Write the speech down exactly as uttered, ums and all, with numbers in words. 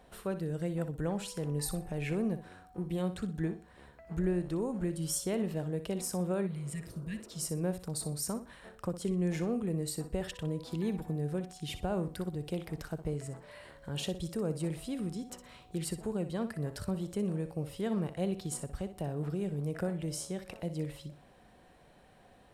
Parfois de rayures blanches si elles ne sont pas jaunes, ou bien toutes bleues. Bleu d'eau, bleu du ciel vers lequel s'envolent les acrobates qui se meuvent en son sein quand ils ne jonglent, ne se perchent en équilibre ou ne voltigent pas autour de quelques trapèzes. Un chapiteau à Diolfi, vous dites ? Il se pourrait bien que notre invitée nous le confirme, elle qui s'apprête à ouvrir une école de cirque à Diolfi.